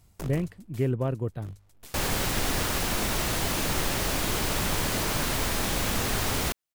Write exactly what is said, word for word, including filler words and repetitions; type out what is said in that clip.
bank ᱜᱮᱞᱵᱟᱨ ᱜᱚᱴᱟᱝ